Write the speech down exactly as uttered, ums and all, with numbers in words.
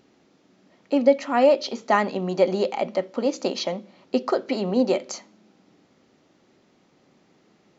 If the triage is done immediately at the police station, it could be immediate.